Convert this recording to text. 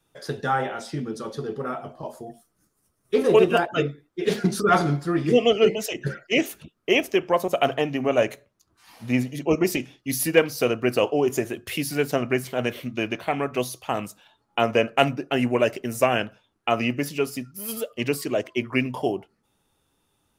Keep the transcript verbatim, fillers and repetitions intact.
to die as humans until they brought out a potful. If they well, did that like, in two thousand three, no, no, no, no. If if they brought out an ending where like these, well, basically you see them celebrate, or oh, it's a pieces of celebration, and then the, the camera just pans, and then and and you were like in Zion, and you basically just see you just see like a green code.